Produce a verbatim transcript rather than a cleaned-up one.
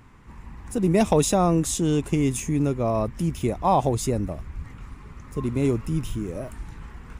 这里面好像是可以去那个地铁二号线的，这里面有地铁。